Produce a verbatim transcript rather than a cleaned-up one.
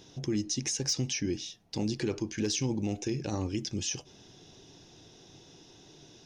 politique s'accentuait, tandis que la population augmentait à un rythme surprenant.